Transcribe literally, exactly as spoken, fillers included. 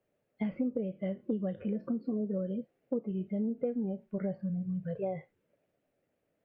Las empresas, igual que los consumidores, utilizan Internet por razones muy variadas.